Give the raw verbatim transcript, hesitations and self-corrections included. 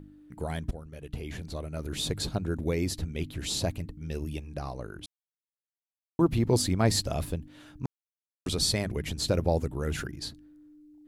Grindporn Meditations on another six hundred ways to make your second million dollars. Where people see my stuff and there's a sandwich instead of all the groceries.